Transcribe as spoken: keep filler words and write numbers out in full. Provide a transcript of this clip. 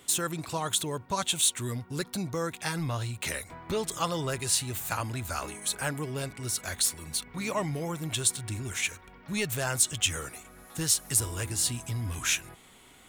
serving Klarksdorp, Potchefstroom, Lichtenberg and Mahikeng. Built on a legacy of family values and relentless excellence, we are more than just a dealership. We advance a journey. This is a legacy in motion.